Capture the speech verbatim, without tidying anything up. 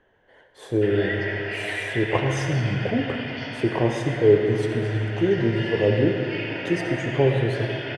Ce ce principe du couple, ce principe, heu, d'exclusivité, de vivre à deux, qu'est-ce que tu penses de ça?